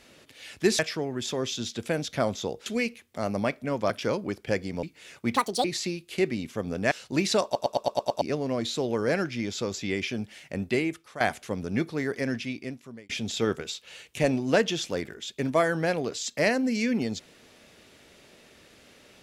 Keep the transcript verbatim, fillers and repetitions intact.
This Natural Resources Defense Council. This week on the Mike Novak Show with Peggy Mo, we talked to J C Kibbe from the Net, Lisa Illinois Solar Energy Association, and Dave Kraft from the Nuclear Energy Information Service. Can legislators, environmentalists, and the unions